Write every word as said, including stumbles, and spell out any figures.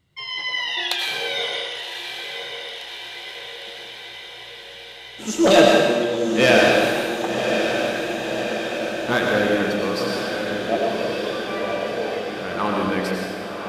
Yeah. yeah. Alright, try it again, I suppose. Alright, I'll do next.